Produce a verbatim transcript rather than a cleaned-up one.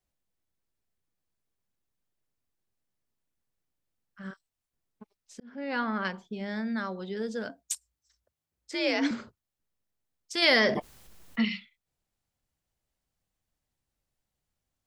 啊，这样啊，天呐，我觉得这这也这也，哎，